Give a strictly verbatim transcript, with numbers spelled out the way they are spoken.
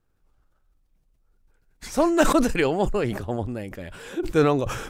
そんなことよりおもろいかおもんないかや。でなんか